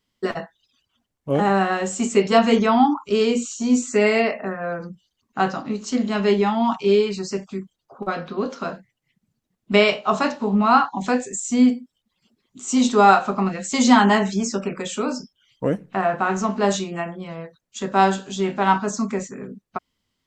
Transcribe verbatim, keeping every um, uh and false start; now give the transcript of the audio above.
Ouais. Euh, si c'est bienveillant et si c'est euh, attends, utile, bienveillant et je sais plus quoi d'autre. Mais en fait, pour moi, en fait, si si je dois, enfin comment dire, si j'ai un avis sur quelque chose, Ouais. euh, par exemple là, j'ai une amie, euh, je sais pas, j- j'ai pas l'impression qu'elle, se-